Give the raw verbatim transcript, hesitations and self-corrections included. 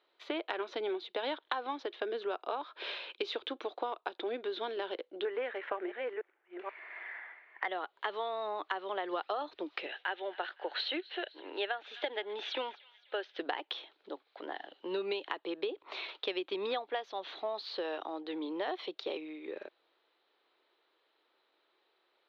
à l'enseignement supérieur avant cette fameuse loi Or, et surtout pourquoi a-t-on eu besoin de, la, de les réformer? Alors, avant, avant la loi Or, donc avant Parcoursup, il y avait un système d'admission post-bac, donc qu'on a nommé A P B, qui avait été mis en place en France en deux mille neuf et qui a eu...